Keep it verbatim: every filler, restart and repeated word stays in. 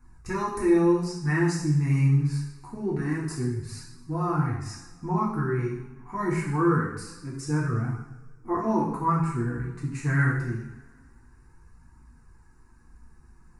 Telltales, nasty names, cold answers, lies, mockery, harsh words, et cetera are all contrary to charity.